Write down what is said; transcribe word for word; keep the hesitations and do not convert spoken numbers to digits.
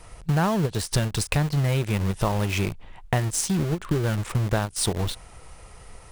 Now let us turn to Scandinavian mythology and see what we learn from that source.